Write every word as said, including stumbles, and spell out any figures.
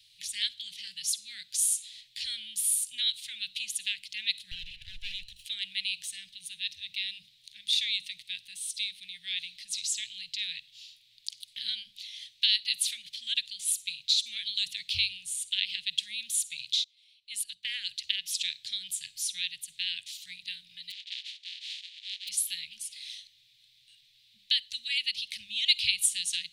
example of how this works comes not from a piece of academic writing, although you could find many examples of it. Again, I'm sure you think about this, Steve, when you're writing, because you certainly do it. Um, but it's from a political speech. Martin Luther King's I Have a Dream speech is about abstract concepts, right? It's about freedom and these things. But the way that he communicates those ideas